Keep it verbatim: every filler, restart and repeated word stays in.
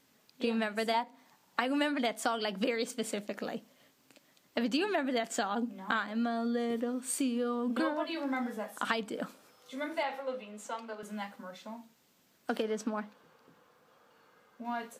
Do you yes. remember that? I remember that song like very specifically. I mean, do you remember that song? No. I'm a little seal girl. Nobody remembers that song. I do. Do you remember the Avril Lavigne song that was in that commercial? Okay, there's more. What?